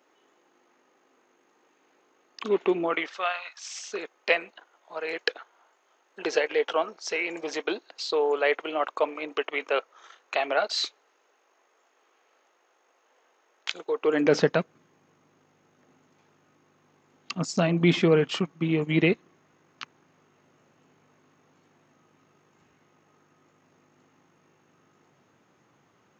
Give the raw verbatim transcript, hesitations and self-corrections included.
Go to modify, say ten or eight. Decide later on, say invisible, so light will not come in between the cameras. Go to render setup. Assign, be sure it should be a V-Ray.